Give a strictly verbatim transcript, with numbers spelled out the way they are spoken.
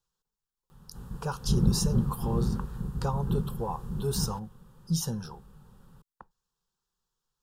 Quartier de Sainte-Croze, quarante-trois, deux cents Yssingeaux